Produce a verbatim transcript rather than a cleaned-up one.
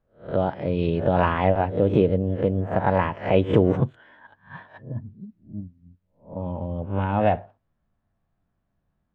ตัวไอตัวร้ายว่ะโจจิเป็นเป็นสัตว์ประหลาดไคจูอ๋อมาแบบ